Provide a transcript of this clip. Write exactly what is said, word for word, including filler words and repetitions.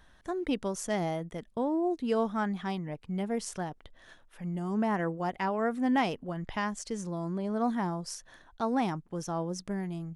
Some people said that old Johann Heinrich never slept, for no matter what hour of the night one passed his lonely little house, a lamp was always burning.